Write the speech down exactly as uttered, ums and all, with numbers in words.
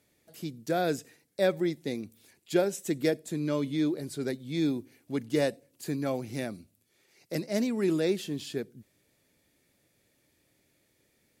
He does everything just to get to know you and so that you would get to know him. And any relationship